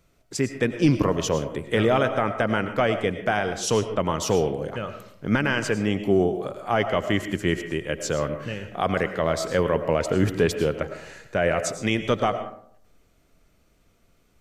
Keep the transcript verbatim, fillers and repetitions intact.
sitten improvisointi, eli aletaan tämän kaiken päälle soittamaan sooloja. Joo. Mä näen sen niin kuin aika viisikymmentä viisikymmentä, että se on niin. amerikkalais-eurooppalaista yhteistyötä, tämä jats. Niin, tota,